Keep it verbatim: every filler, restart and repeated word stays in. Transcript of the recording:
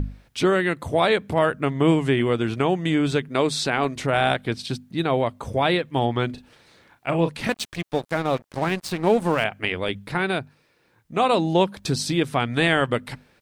during a quiet part in a movie where there's no music, no soundtrack, it's just, you know, a quiet moment, I will catch people kind of glancing over at me, like kind of not a look to see if I'm there, but